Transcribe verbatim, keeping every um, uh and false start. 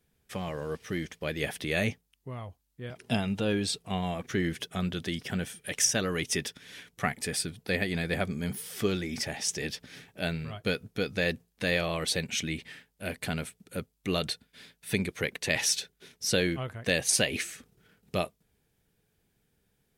far are approved by the F D A. Wow. Yeah. And those are approved under the kind of accelerated practice of they, you know, they haven't been fully tested, and right. but but they they are essentially a kind of a blood finger prick test, so okay. they're safe, but